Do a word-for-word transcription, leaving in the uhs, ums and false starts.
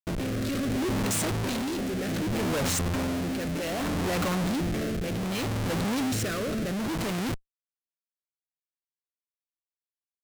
qui regroupe sept pays de l'Afrique de l'Ouest, le Cap-Vert, la Gambie, la Guinée, la Guinée-Bissau, la Mauritanie,